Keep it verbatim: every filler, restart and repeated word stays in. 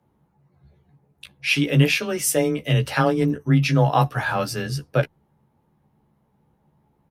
She initially sang in Italian regional opera houses but